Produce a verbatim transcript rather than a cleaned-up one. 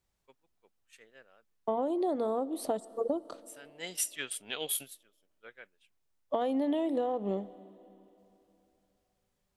Kopuk kopuk şeyler abi. Aynen abi, saçmalık. Sen ne istiyorsun? Ne olsun istiyorsun güzel kardeşim? Aynen öyle abi.